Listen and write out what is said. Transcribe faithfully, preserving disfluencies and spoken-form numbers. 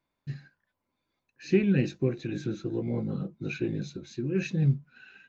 Сильно испортились у Соломона отношения со Всевышним,